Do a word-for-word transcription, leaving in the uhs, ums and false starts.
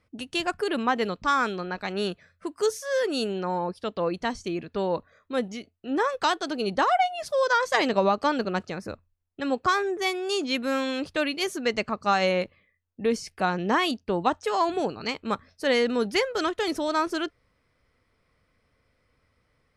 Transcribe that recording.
月経が来るまでのターンの中に複数人の人といたしていると、まあ、じなんかあった時に誰に相談したらいいのか分かんなくなっちゃうんですよ。でも完全に自分一人で全て抱えるしかないとバッチは思うのね。まあそれもう全部の人に相談する